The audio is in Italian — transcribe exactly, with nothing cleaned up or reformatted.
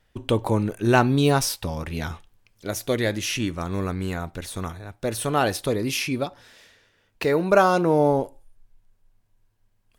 Tutto con la mia storia, la storia di Shiva, non la mia personale, la personale storia di Shiva, che è un brano